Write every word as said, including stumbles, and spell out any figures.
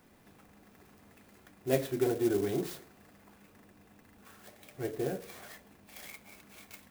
Next we're going to do the wings. Right there.